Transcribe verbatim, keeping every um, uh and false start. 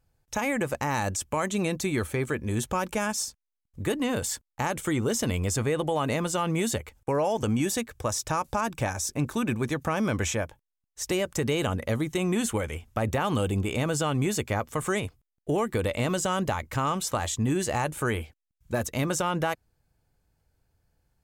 Tired of ads barging into your favorite news podcasts? Good news. Ad-free listening is available on Amazon Music for all the music plus top podcasts included with your Prime membership. Stay up to date on everything newsworthy by downloading the Amazon Music app for free or go to amazon.com slash news ad free. That's Amazon dot com.